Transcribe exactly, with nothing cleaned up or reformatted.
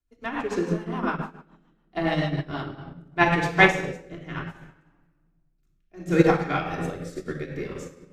mattresses in half and um, mattress prices in half. And so we talked about it as like super good deals.